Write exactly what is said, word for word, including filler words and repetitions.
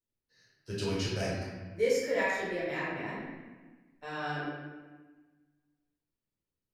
This could actually be a madman. Um